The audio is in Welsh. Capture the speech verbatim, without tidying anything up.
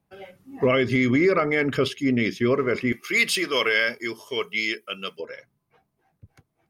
Roedd hi wir angen cysgu neithiwr, felly pryd sydd orau i'w chodi yn y bore.